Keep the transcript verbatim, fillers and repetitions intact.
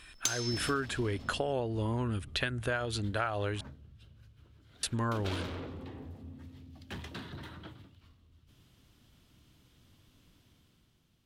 I refer to a call loan of ten thousand dollars. It's Merwin.